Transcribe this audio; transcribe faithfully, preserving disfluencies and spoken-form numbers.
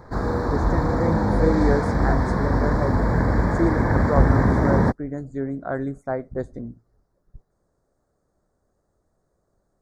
Distendering failures and cylinder head sealing problems were experienced during early flight testing.